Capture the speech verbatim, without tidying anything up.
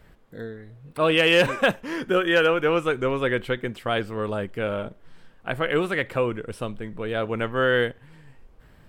Or oh yeah, yeah, there, yeah. There, there was like there was like a trick in Tribes where like uh, I forgot, it was like a code or something. But yeah, whenever